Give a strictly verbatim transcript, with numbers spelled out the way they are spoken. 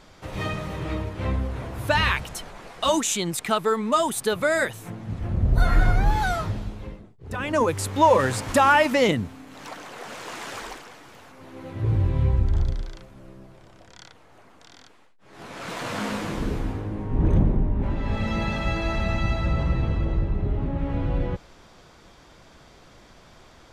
Fact! Oceans cover most of Earth. Dino Explorers dive in.